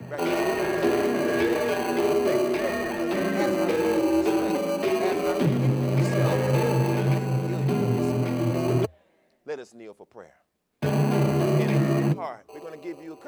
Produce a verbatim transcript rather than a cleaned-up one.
Let us kneel for prayer. In your heart, we're going to give you a